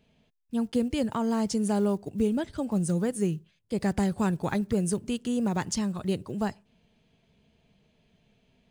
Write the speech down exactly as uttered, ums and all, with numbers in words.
Nhóm kiếm tiền online trên Zalo cũng biến mất không còn dấu vết gì. Kể cả tài khoản của anh tuyển dụng Tiki mà bạn Trang gọi điện cũng vậy.